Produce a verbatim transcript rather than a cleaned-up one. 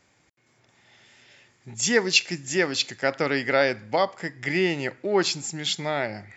девочка девочка которая играет бабка гренни очень смешная